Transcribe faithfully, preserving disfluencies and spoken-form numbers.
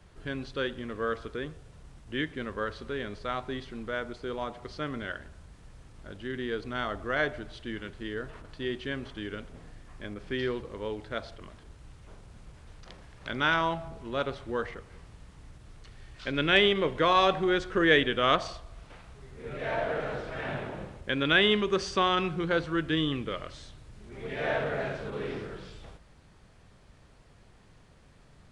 Penn State University, Duke University, and Southeastern Baptist Theological Seminary. Uh, Judy is now a graduate student here, a T H M student, in the field of Old Testament. And now let us worship. In the name of God who has created us, we gather as family. In the name of the Son who has redeemed us, we gather as believers.